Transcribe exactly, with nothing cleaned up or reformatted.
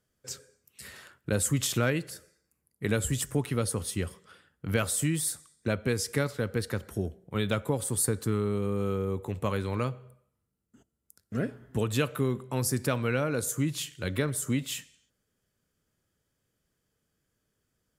la Switch Lite et la Switch Pro qui va sortir, versus la P S quatre et la P S quatre Pro. On est d'accord sur cette euh, comparaison-là? Ouais. Pour dire qu'en ces termes-là, la Switch, la gamme Switch,